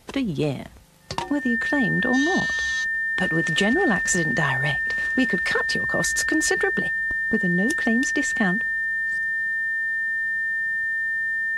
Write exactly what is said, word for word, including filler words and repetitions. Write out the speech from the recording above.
but a year, whether you claimed or not. But with General Accident Direct, we could cut your costs considerably with a no-claims discount.